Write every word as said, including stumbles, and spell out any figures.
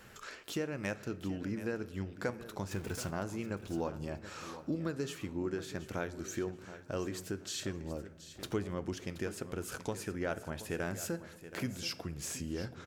que era neta do líder de um campo de concentração nazi na Polónia, uma das figuras centrais do filme A Lista de Schindler. Depois de uma busca intensa para se reconciliar com esta herança, que desconhecia,